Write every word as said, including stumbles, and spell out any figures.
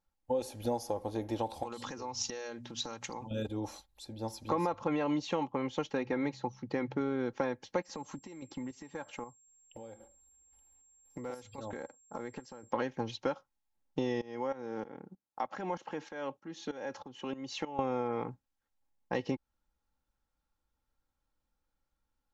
Ouais, c'est bien ça, quand t'es avec des gens Pour le tranquilles. présentiel, tout ça, tu vois. Ouais, de ouf. C'est bien, c'est bien Comme ça. ma première mission, ma première mission, j'étais avec un mec qui s'en foutait un peu. Enfin, c'est pas qu'il s'en foutait, mais qui me laissait faire, tu vois. Ouais, ça Bah, je c'est pense bien. que avec elle, ça va être pareil, enfin, j'espère. Et ouais, euh, après, moi, je préfère plus euh, être sur une mission euh, avec